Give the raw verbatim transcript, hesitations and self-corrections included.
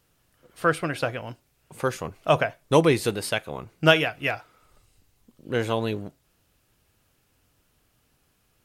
First one or second one? First one. Okay. Nobody's done the second one. Not yet, yeah. There's only...